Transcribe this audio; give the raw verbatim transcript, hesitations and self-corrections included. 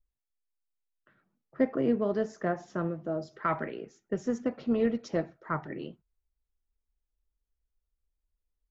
Quickly, we'll discuss some of those properties. This is the commutative property.